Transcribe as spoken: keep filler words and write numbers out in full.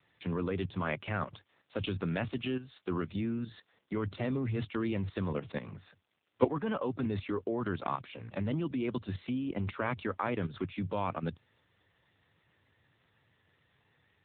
related to my account, such as the messages, the reviews, your Temu history, and similar things. But we're going to open this Your Orders option, and then you'll be able to see and track your items which you bought on the